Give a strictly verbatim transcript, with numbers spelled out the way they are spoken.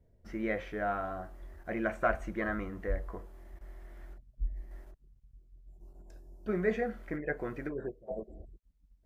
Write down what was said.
si riesce a, a rilassarsi pienamente, ecco. Tu invece che mi racconti? Dove sei stato?